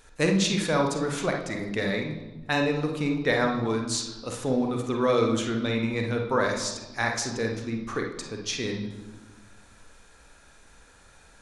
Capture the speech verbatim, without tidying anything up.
Then she fell to reflecting again, and in looking downwards, a thorn of the rose remaining in her breast accidentally pricked her chin.